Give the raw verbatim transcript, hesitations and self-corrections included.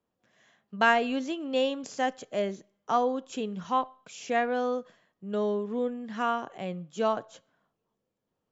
by using names such as Ow Chin Hock Cheryl Noronha and George